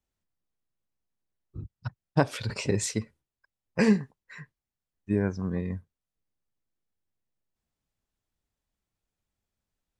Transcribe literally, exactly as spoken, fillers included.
Ah, pero qué decía. Dios mío.